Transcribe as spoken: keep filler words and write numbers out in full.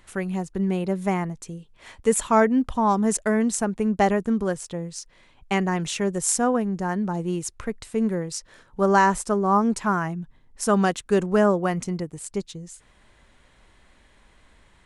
Suffering has been made a vanity. This hardened palm has earned something better than blisters, and I'm sure the sewing done by these pricked fingers will last a long time, so much goodwill went into the stitches.